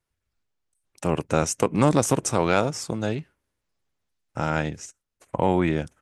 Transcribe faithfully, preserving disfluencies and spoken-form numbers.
Tortas, tor- no, las tortas ahogadas son de ahí. Ah, es. Oh, yeah.